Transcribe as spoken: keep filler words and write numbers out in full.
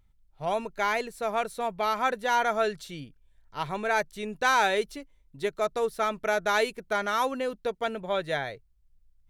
हम काल्हि सहरसँ बाहर जा रहल छी आ हमरा चिन्ता अछि जे कतहु साम्प्रदायिक तनाव ने उत्पन्न भऽ जाय।